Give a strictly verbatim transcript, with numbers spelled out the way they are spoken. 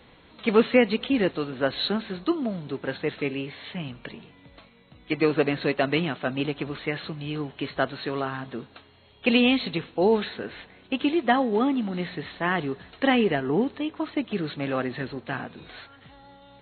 Que você adquira todas as chances do mundo para ser feliz sempre. Que Deus abençoe também a família que você assumiu, que está do seu lado. Que lhe enche de forças e que lhe dá o ânimo necessário para ir à luta e conseguir os melhores resultados.